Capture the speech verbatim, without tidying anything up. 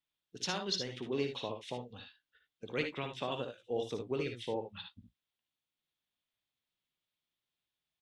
The town was named for William Clark Faulkner, the great-grandfather of author William Faulkner.